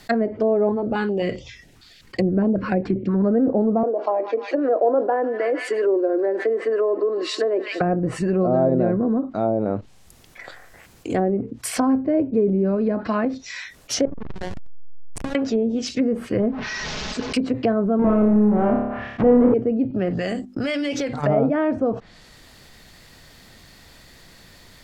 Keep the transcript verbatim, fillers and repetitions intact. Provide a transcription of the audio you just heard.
Evet, doğru, ona ben de yani ben de fark ettim ona değil mi? Onu ben de fark ettim ve ona ben de sinir oluyorum. Yani senin sinir olduğunu düşünerek ben de sinir oluyorum aynen, diyorum ama. Aynen. Yani sahte geliyor, yapay. Şey, sanki hiçbirisi küçükken zamanında memlekete gitmedi. Memlekette Aha. yer sofrası